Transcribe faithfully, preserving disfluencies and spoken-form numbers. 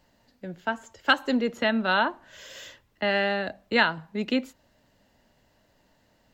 Im fast, fast im Dezember. Äh, ja, wie geht's?